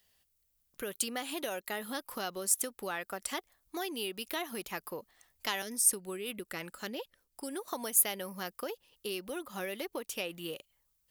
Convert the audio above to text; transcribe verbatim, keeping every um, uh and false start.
প্ৰতিমাহে দৰকাৰ হোৱা খোৱাবস্তু পোৱাৰ কথাত মই নিৰ্বিকাৰ হৈ থাকোঁ কাৰণ চুবুৰীৰ দোকানখনে কোনো সমস্যা নোহোৱাকৈ এইবোৰ ঘৰলৈ পঠিয়াই দিয়ে।